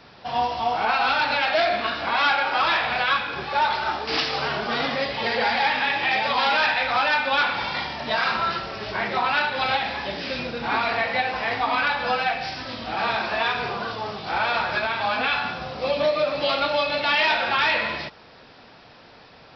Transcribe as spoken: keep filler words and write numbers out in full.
เอาเอาเออเออดึงอ่าเรียบร้อยนะก็ใหญ่ๆไอ้ไอ้ตัวเลยไอ้ตัวละตัวยาวไอ้ตัวละตัวเลยอ่าใหญ่ๆไอ้ตัวละตัวเลยอ่านะครับอ่านะครับก่อนนะลงลงข้างบนข้างบนบันไดอ่ะบันได